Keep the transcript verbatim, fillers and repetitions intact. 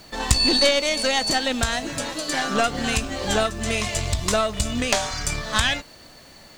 The ladies, we are telling man, love me, love me, love me. And